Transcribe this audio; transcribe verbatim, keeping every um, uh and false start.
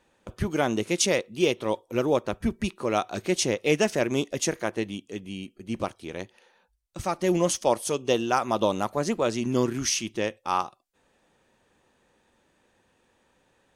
più grande che c'è, dietro la ruota più piccola che c'è, e da fermi cercate di, di, di partire. Fate uno sforzo della Madonna, quasi quasi non riuscite a